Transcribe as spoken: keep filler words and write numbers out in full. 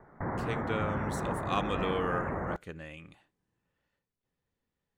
Kingdoms of Amalur Reckoning.